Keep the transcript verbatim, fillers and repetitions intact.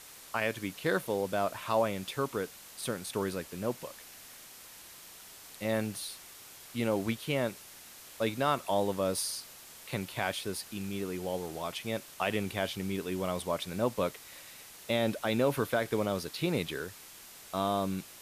I have to be careful about how I interpret certain stories like The Notebook. And, you know, we can't, like, not all of us can catch this immediately while we're watching it. I didn't catch it immediately when I was watching The Notebook. And I know for a fact that when I was a teenager, um,